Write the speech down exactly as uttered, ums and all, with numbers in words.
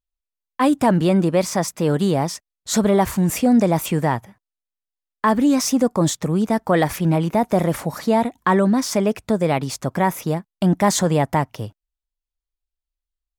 Hay también diversas teorías sobre la función de la ciudad. Habría sido construida con la finalidad de refugiar a lo más selecto de la aristocracia en caso de ataque.